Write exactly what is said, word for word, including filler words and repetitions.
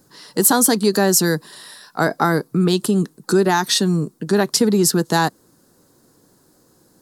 It sounds like you guys are are, are making good action, good activities with that.